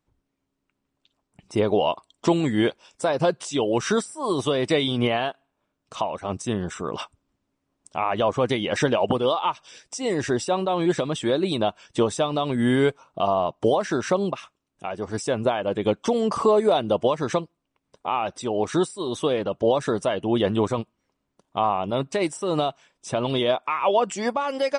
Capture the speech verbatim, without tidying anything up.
结果终于在他九十四岁这一年考上进士了。啊，要说这也是了不得啊！进士相当于什么学历呢？就相当于呃博士生吧，啊，就是现在的这个中科院的博士生，啊，九十四岁的博士在读研究生，啊，那这次呢，乾隆爷啊，我举办这个